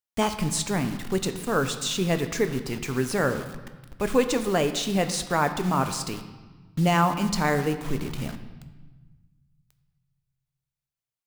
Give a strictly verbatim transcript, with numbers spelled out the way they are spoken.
That constraint, which at first she had attributed to reserve, but which of late she had ascribed to modesty, now entirely quitted him.